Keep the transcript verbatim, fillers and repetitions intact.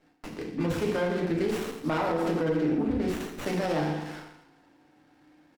Måske gør vi det bevidst, meget ofte gør vi det ubevidst, tænker jeg.